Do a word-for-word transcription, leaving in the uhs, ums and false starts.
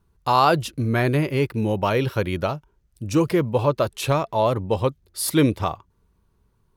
آج میں نے ایک موبائل خریدا جو کہ بہت اچھا اور بہت سلم تھا۔